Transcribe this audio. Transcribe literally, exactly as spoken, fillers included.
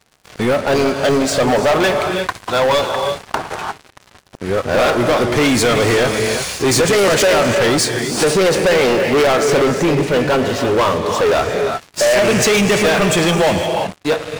You got, and, and some more garlic. That one. We got, uh, we've got the peas over here. These are fresh garden peas. The thing in Spain, we are seventeen different countries in one, to say that. seventeen different yeah. countries in one? Yeah.